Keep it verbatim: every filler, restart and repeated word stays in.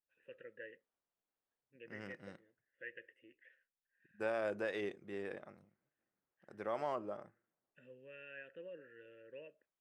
في الفترة الجاية. جميل م- جدا م. يعني، فايتك كتير. ده ده ايه بي يعني، دراما ولا؟ هو يعتبر آه، رعب.